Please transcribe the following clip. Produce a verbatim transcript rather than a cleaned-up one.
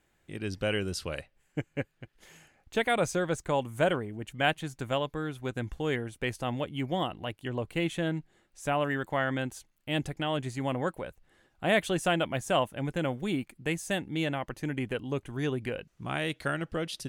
it is better this way. Check out a service called Vettery, which matches developers with employers based on what you want, like your location, salary requirements, and technologies you want to work with. I actually signed up myself, and within a week, they sent me an opportunity that looked really good. My current approach to